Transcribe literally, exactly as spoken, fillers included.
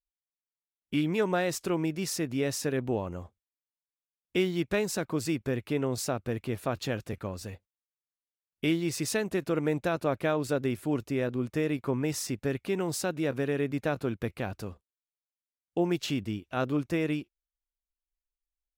Il mio maestro mi disse di essere buono. Egli pensa così perché non sa perché fa certe cose. Egli si sente tormentato a causa dei furti e adulteri commessi perché non sa di aver ereditato il peccato. Omicidi, adulteri.